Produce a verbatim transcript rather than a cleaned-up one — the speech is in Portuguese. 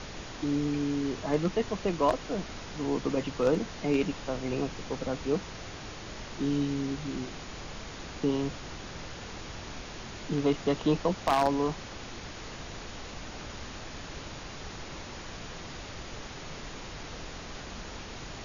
E aí não sei se você gosta do, do Bad Bunny, é ele que tá vindo aqui pro Brasil. E sim, e vai ser aqui em São Paulo.